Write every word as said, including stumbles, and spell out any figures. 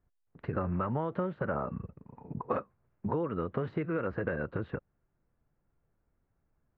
てか、魔物を倒したら、ゴールド落としていくような世界だったでしょ。